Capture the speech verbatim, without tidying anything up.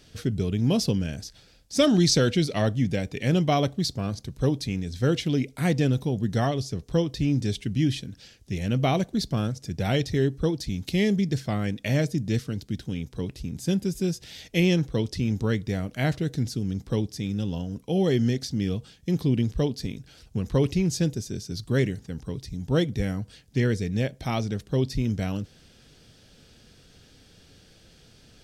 for building muscle mass. Some researchers argue that the anabolic response to protein is virtually identical regardless of protein distribution. The anabolic response to dietary protein can be defined as the difference between protein synthesis and protein breakdown after consuming protein alone or a mixed meal including protein. When protein synthesis is greater than protein breakdown, there is a net positive protein balance.